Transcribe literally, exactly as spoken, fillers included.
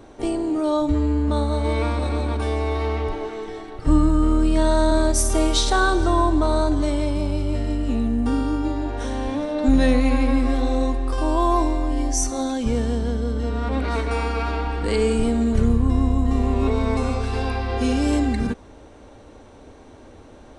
Bim Roma, Huya se Shalom Aleinu, Me'al Kol Yisrael, Ve'imru.